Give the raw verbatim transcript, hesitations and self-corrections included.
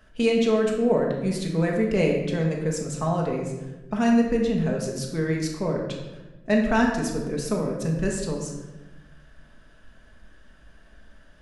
He and George Ward used to go every day during the Christmas holidays behind the pigeon house at Squeeries Court and practice with their swords and pistols.